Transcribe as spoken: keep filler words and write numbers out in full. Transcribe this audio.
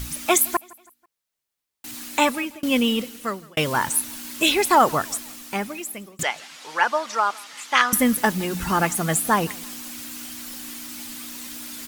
It's everything you need for way less. Here's how it works. Every single day, Rebel drops thousands of new products on the site